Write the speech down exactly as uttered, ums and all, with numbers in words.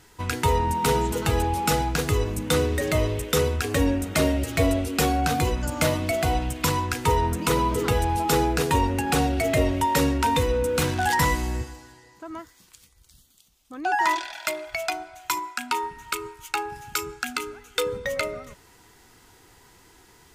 Toma. Bonito.